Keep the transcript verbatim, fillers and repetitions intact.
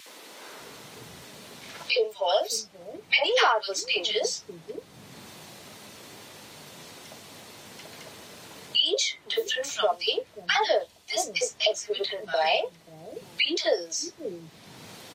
involves many larval stages, each different from the other. This is exhibited by beetles.